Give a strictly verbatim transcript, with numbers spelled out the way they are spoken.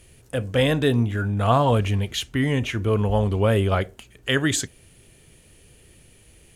abandon your knowledge and experience you're building along the way. Like every